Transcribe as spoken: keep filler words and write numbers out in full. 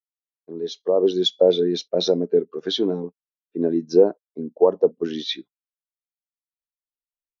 En les proves d'espasa i espasa amateur professional finalitzà en quarta posició.